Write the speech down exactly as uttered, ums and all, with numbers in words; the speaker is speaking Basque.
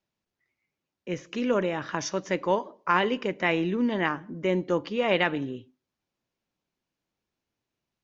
Ezki-lorea jasotzeko ahalik eta ilunena den tokia erabili.